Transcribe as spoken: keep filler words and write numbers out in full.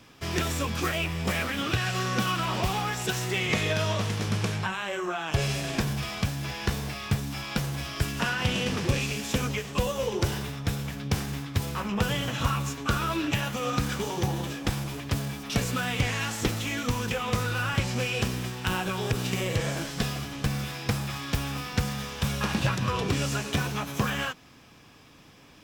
Feels so great wearing leather on a horse of steel. I ride. I ain't waiting to get old. I'm running hot, I'm never cold. Kiss my ass if you don't like me, I don't care. I got my wheels, I got my friends.